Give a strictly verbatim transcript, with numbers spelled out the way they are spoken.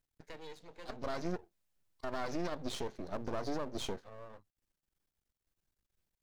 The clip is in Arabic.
التاني اسمه كده؟ عبد العزيز عبد العزيز عبد الشافي عبد العزيز عبد الشافي. اه